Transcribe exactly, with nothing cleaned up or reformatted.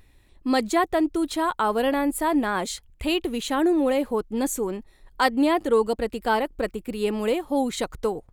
मज्जातंतूच्या आवरणांचा नाश थेट विषाणूमुळे होत नसून अज्ञात रोगप्रतिकारक प्रतिक्रियेमुळे होऊ शकतो.